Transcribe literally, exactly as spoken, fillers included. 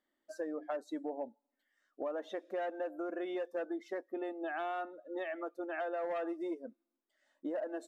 سيحاسبهم. ولا شك أن الذرية بشكل عام نعمة على والديهم،